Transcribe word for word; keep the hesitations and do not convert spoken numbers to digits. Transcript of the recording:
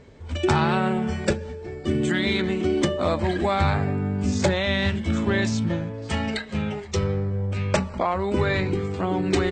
I'm dreaming of a white sand Christmas, far away from where